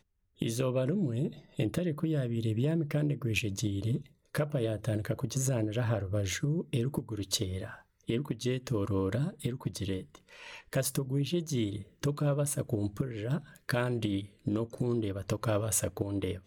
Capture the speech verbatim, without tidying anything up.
Izooba rimwe entare ku yabaire ebyami kandi egwejegyeire, kapa yatandika kugizaanira aha rubaju erikugurukyera erikugyetoroora erikugira eti kasita ogwejegyeire tokabaasa kumpurira kandi n'okundeeba tokabaasa kundeeba.